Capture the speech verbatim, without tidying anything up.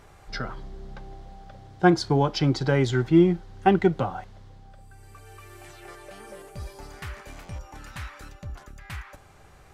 Thanks for watching today's review, and goodbye.